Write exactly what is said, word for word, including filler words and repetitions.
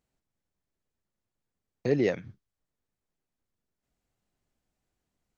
هيليوم.